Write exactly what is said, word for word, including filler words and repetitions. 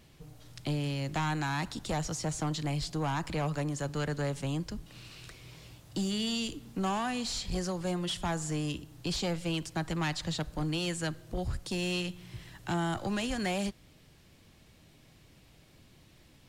é, da ANAC, que é a Associação de Nerds do Acre, a organizadora do evento. E nós resolvemos fazer este evento na temática japonesa porque uh, o meio nerd